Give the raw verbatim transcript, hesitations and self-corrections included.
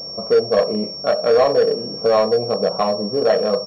okay, so it, uh, around the surroundings of the house, is it like a